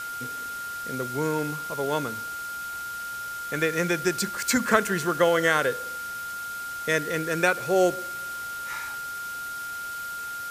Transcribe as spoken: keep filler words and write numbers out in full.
in the womb of a woman. And the, and the, the two, two countries were going at it. And, and, and that whole